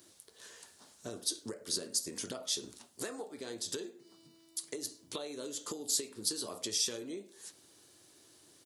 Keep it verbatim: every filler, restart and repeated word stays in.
uh, represents the introduction. Then what we're going to do is play those chord sequences I've just shown you.